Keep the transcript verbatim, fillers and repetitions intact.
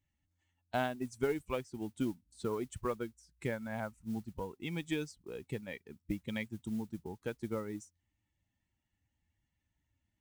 And it's very flexible too. So each product can have multiple images, uh, can uh, be connected to multiple categories.